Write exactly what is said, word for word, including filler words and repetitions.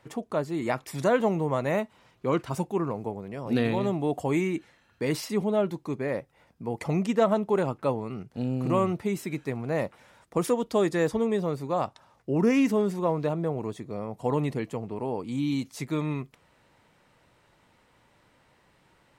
초까지 약 두 달 정도 만에 열다섯 골을 넣은 거거든요. 네. 이거는 뭐 거의 메시, 호날두급의 뭐 경기당 한 골에 가까운 음. 그런 페이스이기 때문에 벌써부터 이제 손흥민 선수가 오레이 선수 가운데 한 명으로 지금 거론이 될 정도로 이 지금